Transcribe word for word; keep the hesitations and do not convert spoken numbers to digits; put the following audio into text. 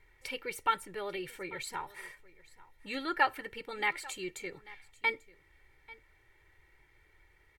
take responsibility for yourself. You look out for the people next to you too. And